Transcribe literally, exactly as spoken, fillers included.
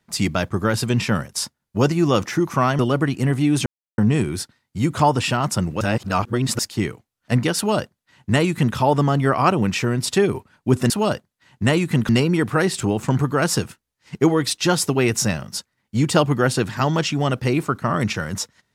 To you by Progressive Insurance. Whether you love true crime, celebrity interviews, or news, you call the shots on what brings this queue. And guess what? Now you can call them on your auto insurance too. With the what? Now you can name your price tool from Progressive. It works just the way it sounds. You tell Progressive how much you want to pay for car insurance,